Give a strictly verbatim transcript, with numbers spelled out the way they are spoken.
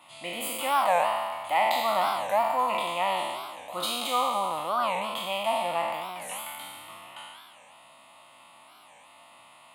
メディス協会は大規模なハッカー攻撃に遭い、個人情報の漏洩に懸念が広がっています。